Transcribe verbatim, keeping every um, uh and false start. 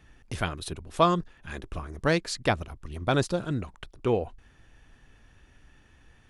He found a suitable farm, and applying the brakes, gathered up William Bannister and knocked at the door.